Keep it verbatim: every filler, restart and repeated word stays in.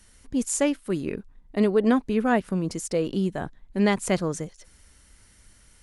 be safe for you, and it would not be right for me to stay either, and that settles it."